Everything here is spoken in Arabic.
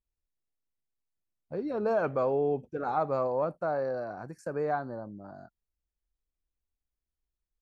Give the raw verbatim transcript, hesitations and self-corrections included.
هي لعبة وبتلعبها، وانت هتكسب ايه يعني لما